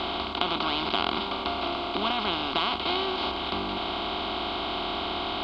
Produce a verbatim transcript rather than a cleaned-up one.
of a brainstem. Whatever that is,